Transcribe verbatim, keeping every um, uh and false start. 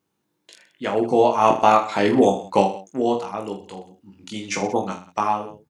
有個亞伯喺旺角窩打老道唔見左個銀包